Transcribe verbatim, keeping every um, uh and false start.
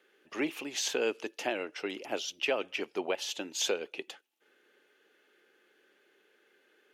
Briefly served the territory as judge of the Western Circuit.